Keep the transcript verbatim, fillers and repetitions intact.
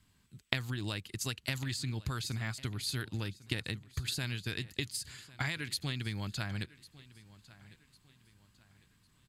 every like it's like every single person has to assert, like get a percentage. That it, it's I had it explained to me one time, and it